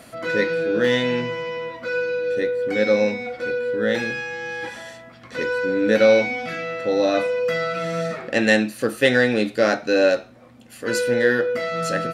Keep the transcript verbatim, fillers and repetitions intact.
pick ring, pick middle, pick ring, pick middle, pull off. And then for fingering, we've got the first finger, second